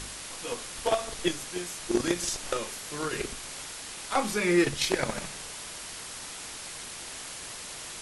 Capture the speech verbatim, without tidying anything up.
The fuck is this list of three? I'm sitting here chilling.